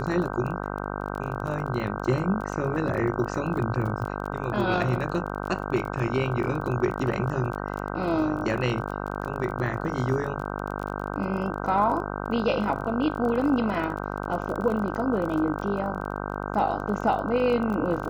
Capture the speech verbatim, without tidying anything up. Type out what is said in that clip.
thấy là cũng hơi nhàm chán so với lại cuộc sống bình thường. Nhưng mà bù lại thì nó có tách biệt thời gian giữa công việc với bản thân. Ừ. Dạo này công việc bà có gì vui không? Ừ, có. Đi dạy học con nít vui lắm, nhưng mà uh, phụ huynh thì có người này người kia. Sợ, tôi sợ với người phụ